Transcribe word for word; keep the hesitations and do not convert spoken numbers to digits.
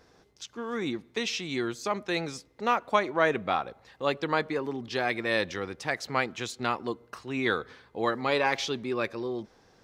screwy or fishy or something's not quite right about it. Like there might be a little jagged edge, or the text might just not look clear, or it might actually be like a little